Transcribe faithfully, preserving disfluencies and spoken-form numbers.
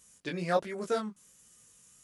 Didn't he help you with them?